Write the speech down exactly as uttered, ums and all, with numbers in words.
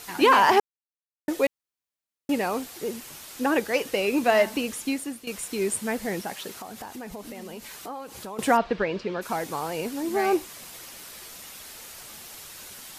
Oh, yeah. yeah. Which, you know, it's not a great thing, but yeah. the excuse is the excuse. My parents actually call it that, my whole family. Oh, don't drop the brain tumor card, Molly. I'm like, well, right.